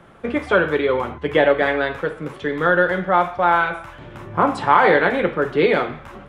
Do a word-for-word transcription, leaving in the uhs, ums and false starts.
The Kickstarter video one. The Ghetto Gangland Christmas Tree Murder improv class. I'm tired, I need a per diem.